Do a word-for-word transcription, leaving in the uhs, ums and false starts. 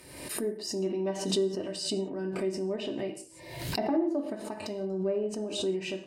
groups and giving messages at our student-run praise and worship nights, I find myself reflecting on the ways in which leadership